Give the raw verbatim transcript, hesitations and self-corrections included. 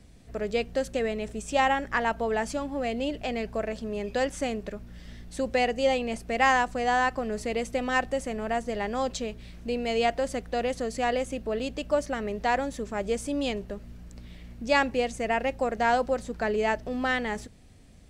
proyectos que beneficiaran a la población juvenil en el corregimiento del Centro. Su pérdida inesperada fue dada a conocer este martes en horas de la noche. De inmediato, sectores sociales y políticos lamentaron su fallecimiento. Jean Pierre será recordado por su calidad humana,